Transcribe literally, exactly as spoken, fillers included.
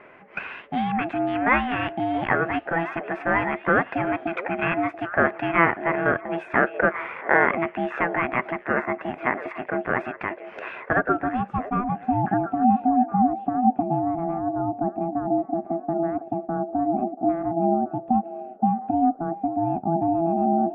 Među njima je i ovaj koji se po svojoj lepoti i umetničkoj vrednosti kotira vrlo visoko. Napisao ga je, dakle, poznati francuski kompozitor. Ova kompozicija sljedeća